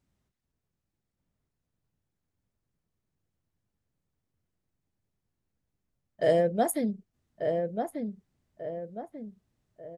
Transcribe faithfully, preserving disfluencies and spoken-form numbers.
آه مثلا آه مثلا آه مثلا